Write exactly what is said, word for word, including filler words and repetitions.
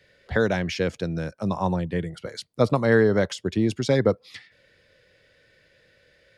paradigm shift in the in the online dating space. That's not my area of expertise per se, but